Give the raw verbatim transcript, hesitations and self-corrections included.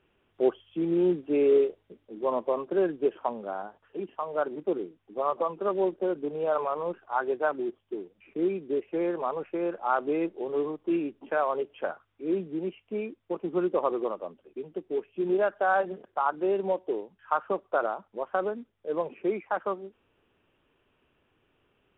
পশ্চিমী যে গণতন্ত্রের যে সংজ্ঞা, সেই সংজ্ঞার ভিতরে গণতন্ত্র বলতে দুনিয়ার মানুষ আগে যা বুঝতো, সেই দেশের মানুষের আবেগ, অনুভূতি, ইচ্ছা, অনিচ্ছা, এই জিনিসটি প্রতিফলিত হবে গণতন্ত্রে। কিন্তু পশ্চিমীরা চায় তাদের মতো শাসক তারা বসাবেন এবং সেই শাসক